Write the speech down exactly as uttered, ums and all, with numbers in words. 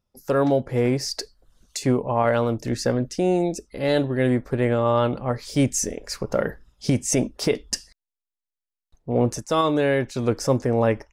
thermal paste to our L M three seventeens, and we're going to be putting on our heat sinks with our heatsink kit. Once it's on there, it should look something like